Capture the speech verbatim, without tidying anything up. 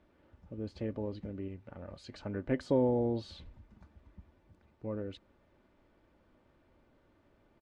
So this table is going to be, I don't know, six hundred pixels. Borders